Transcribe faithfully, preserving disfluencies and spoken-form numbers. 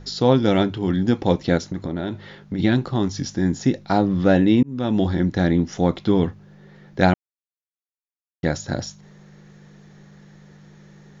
سال دارن تولید پادکست میکنن، میگن کانسیستنسی اولین و مهمترین فاکتور در پادکست هست.